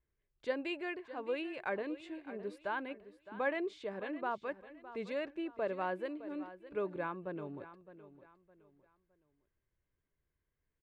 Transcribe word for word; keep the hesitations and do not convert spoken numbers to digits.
چندی گڑھ ہوٲیی اڈن چھُ ہندوستانٕک بڑٮ۪ن شہرن باپتھ تجٲرتی پروازن ہُنٛد پروگرام بنوومُت۔